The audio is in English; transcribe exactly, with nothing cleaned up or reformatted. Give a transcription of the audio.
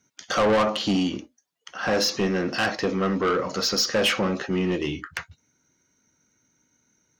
Kawaki has been an active member of the Saskatchewan community.